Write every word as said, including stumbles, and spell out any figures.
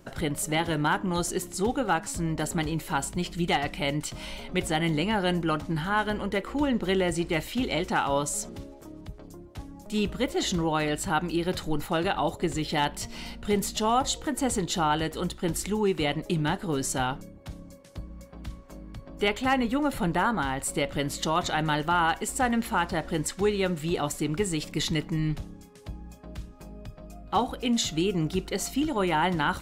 Prinz Sverre Magnus ist so gewachsen, dass man ihn fast nicht wiedererkennt. Mit seinen längeren blonden Haaren und der coolen Brille sieht er viel älter aus. Die britischen Royals haben ihre Thronfolge auch gesichert. Prinz George, Prinzessin Charlotte und Prinz Louis werden immer größer. Der kleine Junge von damals, der Prinz George einmal war, ist seinem Vater Prinz William wie aus dem Gesicht geschnitten. Auch in Schweden gibt es viel royalen Nachwuchs.